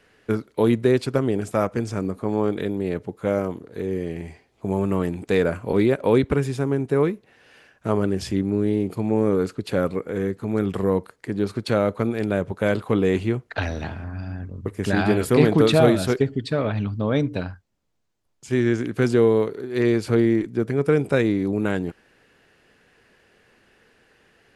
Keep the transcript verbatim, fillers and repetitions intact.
Pues, hoy de hecho también estaba pensando como en, en mi época eh, como noventera. Hoy, hoy precisamente hoy amanecí muy como de escuchar eh, como el rock que yo escuchaba cuando, en la época del colegio. Claro, Porque sí, yo en claro. este ¿Qué momento soy, escuchabas? soy, ¿Qué escuchabas en los noventa? sí, sí, sí, pues yo eh, soy, yo tengo treinta y un años.